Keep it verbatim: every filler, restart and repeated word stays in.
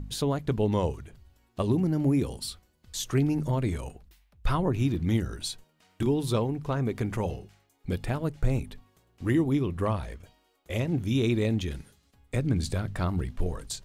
selectable mode, aluminum wheels, streaming audio, power heated mirrors, dual zone climate control, metallic paint, rear wheel drive, and V eight engine. Edmunds dot com reports,